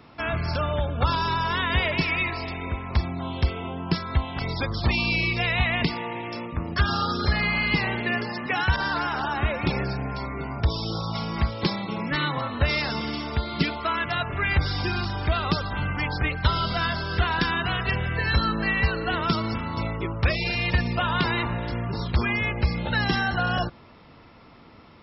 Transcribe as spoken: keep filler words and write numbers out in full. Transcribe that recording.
So wise, succeeded only in disguise. Now and then you find a bridge to cross, reach the other side, and you still be lost. You're faded by the sweet smell of